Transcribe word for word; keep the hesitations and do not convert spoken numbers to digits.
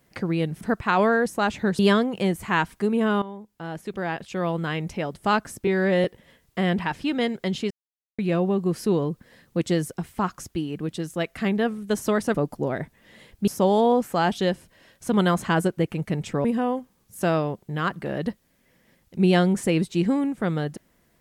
Korean. Her power slash her young is half Gumiho, uh, supernatural nine-tailed fox spirit, and half human, and she's Yeowogusul, which is a fox bead, which is like kind of the source of folklore. Soul slash if someone else has it, they can control Miho, so not good. Myung saves Jihoon from a